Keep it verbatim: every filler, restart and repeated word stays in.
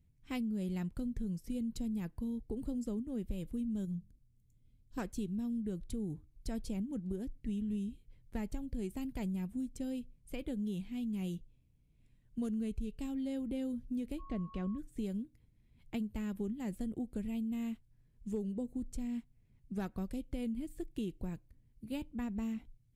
Hai người làm công thường xuyên cho nhà cô cũng không giấu nổi vẻ vui mừng. Họ chỉ mong được chủ cho chén một bữa túy lúy, và trong thời gian cả nhà vui chơi sẽ được nghỉ hai ngày. Một người thì cao lêu đêu như cái cần kéo nước giếng. Anh ta vốn là dân Ukraine, vùng Bogucha, và có cái tên hết sức kỳ quặc, Ghét ba ba.